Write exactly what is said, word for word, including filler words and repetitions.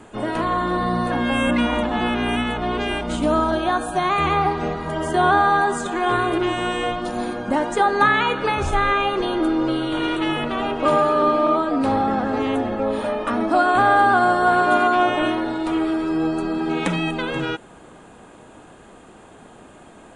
Show yourself so strong that your light may shine in me. Oh Lord, I'm hoping you.